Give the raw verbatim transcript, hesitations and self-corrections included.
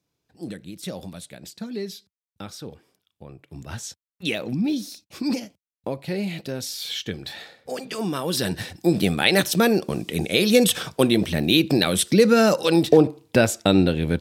Da geht's ja auch um was ganz Tolles. Ach so, und um was? Ja, um mich. Okay, das stimmt. Und um Mausern, den Weihnachtsmann und den Aliens und den Planeten aus Glibber und... Und das andere wird